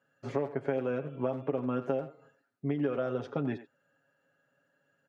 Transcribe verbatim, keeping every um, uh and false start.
Rockefeller van prometre millorar les condicions